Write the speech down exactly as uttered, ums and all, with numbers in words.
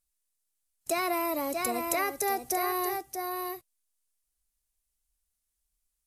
Da da da da da da da.